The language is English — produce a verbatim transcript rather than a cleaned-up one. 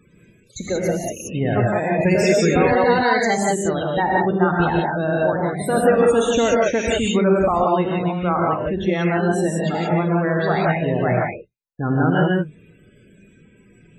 to go to yeah. Okay. Basically, Ariana or Tessa Silly, that would not be out of the ordinary. So if it was a short trip, she would have probably only brought like pajamas and like underwear. Right, right, right. Now none of